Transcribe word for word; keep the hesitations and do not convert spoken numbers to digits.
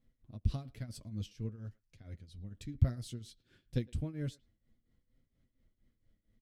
a podcast on the Shorter Catechism, where two pastors take twenty years